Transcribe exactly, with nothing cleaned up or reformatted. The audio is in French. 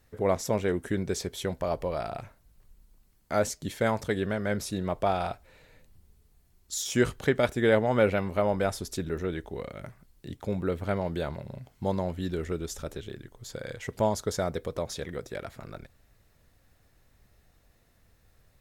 Pour l'instant, j'ai aucune déception par rapport à, à ce qu'il fait, entre guillemets, même s'il ne m'a pas surpris particulièrement, mais j'aime vraiment bien ce style de jeu, du coup. Euh, il comble vraiment bien mon, mon envie de jeu de stratégie, du coup. C'est, je pense que c'est un des potentiels G O T Y à la fin de l'année.